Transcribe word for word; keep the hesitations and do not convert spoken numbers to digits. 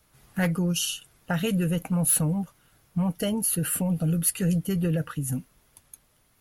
À gauche, paré de vêtements sombres, Montaigne se fond dans l'obscurité de la prison.